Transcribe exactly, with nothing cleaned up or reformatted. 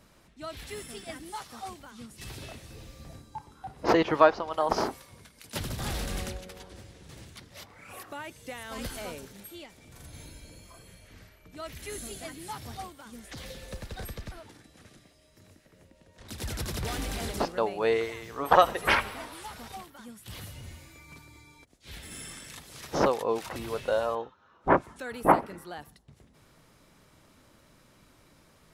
Your duty is not over. Sage, revive someone else. Spike down A. Here. Your duty is not over. One enemy no remains. Way, revive. So O P, what the hell? Thirty seconds left.